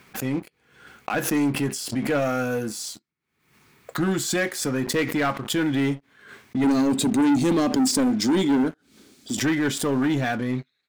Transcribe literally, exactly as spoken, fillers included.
I think. I think it's because Gru's sick, so they take the opportunity, you know, to bring him up instead of Driedger. Because Driedger's still rehabbing.